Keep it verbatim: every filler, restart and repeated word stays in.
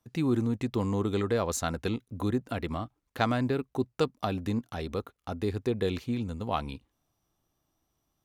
ആയിരത്തി ഒരുന്നൂറ്റി തൊണ്ണൂറുകളുടെ അവസാനത്തിൽ ഗുരിദ് അടിമ, കമാൻഡർ കുത്തബ് അൽ ദിൻ ഐബക്ക് അദ്ദേഹത്തെ ഡൽഹിയിൽ നിന്ന് വാങ്ങി.